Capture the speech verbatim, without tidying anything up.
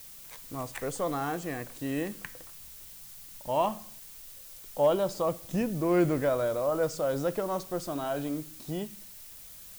Nosso personagem aqui. Ó. Olha só que doido, galera. Olha só, esse daqui é o nosso personagem que